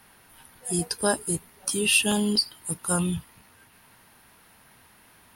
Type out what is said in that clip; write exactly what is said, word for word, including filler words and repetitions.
yitwa Etincelles Bakame